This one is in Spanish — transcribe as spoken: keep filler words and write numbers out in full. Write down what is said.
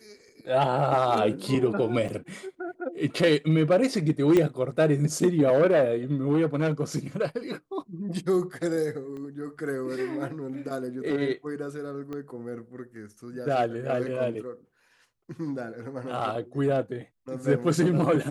Ay, quiero comer. Eh, Che, me parece que te voy a cortar en serio ahora y me voy a poner a cocinar algo. Yo creo, yo creo, hermano. Dale, yo también Eh, voy a ir a hacer algo de comer porque esto ya se dale, salió de dale, dale. control. Dale, hermano, todo Ah, bien. cuídate. Nos Después vemos, seguimos hablando. hablando.